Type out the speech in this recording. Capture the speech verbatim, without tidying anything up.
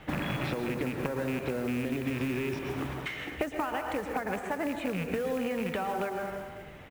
so we can prevent uh, many diseases. His product is part of a seventy-two billion dollars